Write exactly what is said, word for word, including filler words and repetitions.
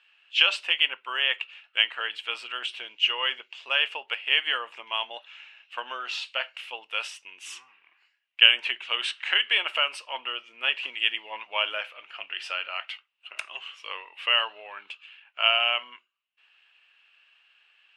Just taking a break, they encourage visitors to enjoy the playful behaviour of the mammal from a respectful distance. Mm. Getting too close could be an offence under the nineteen eighty-one Wildlife and Countryside Act. Fair enough. So, fair warned. Um,